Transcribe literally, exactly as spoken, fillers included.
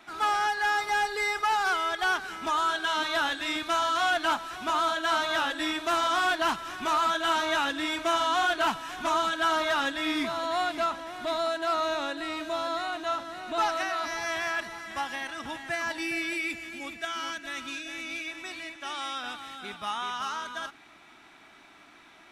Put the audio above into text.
Mala yali mala, mala yali mala, mala yali mala, mala yali mala, mala yali mala, mala yali mala. बगैर बगैर हुब्बे अली मुद्दा नहीं मिलता इबादत